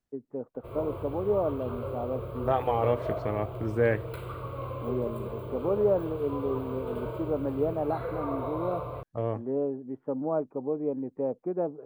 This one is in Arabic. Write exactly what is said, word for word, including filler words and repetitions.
ت- تختار الكابوريا ولا ما تعرفش؟ لا ما اعرفش بصراحة ازاي. هي الكابوريا اللي, اللي, اللي بتبقى مليانه لحمه من جوه، اه. اللي هي بيسموها الكابوريا النتاب كده.